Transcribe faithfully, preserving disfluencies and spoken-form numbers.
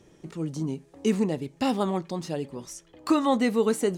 pour le dîner. Et vous n'avez pas vraiment le temps de faire les courses. Commandez vos recettes